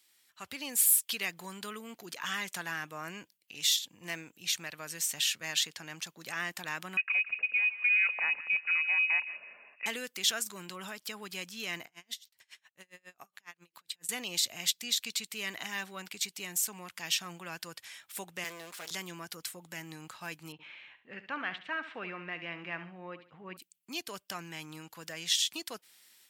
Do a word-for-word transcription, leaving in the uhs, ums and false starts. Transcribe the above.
Ha Pilinszkire gondolunk, úgy általában, és nem ismerve az összes versét, hanem csak úgy általában, előtt, és azt gondolhatja, hogy egy ilyen est, akár még hogyha zenés est is, kicsit ilyen elvont, kicsit ilyen szomorkás hangulatot fog bennünk, vagy lenyomatot fog bennünk hagyni. Tamás, cáfoljon meg engem, hogy, hogy nyitottan menjünk oda, és nyitott